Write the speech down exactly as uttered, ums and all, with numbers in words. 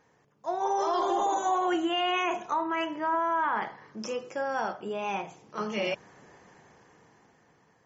Oh, oh yes. Oh my god. Jacob. Yes. Okay.